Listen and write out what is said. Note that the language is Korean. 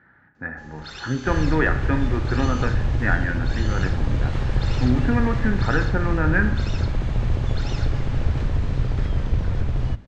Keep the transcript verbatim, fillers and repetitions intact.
네, 뭐 장점도 약점도 드러나던 시즌이 아니었나 생각을 해봅니다. 우승을 놓친 바르셀로나는